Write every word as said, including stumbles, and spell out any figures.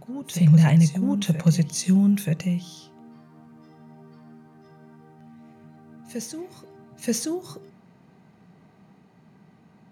gute Finde eine gute Position für dich. Versuch, versuch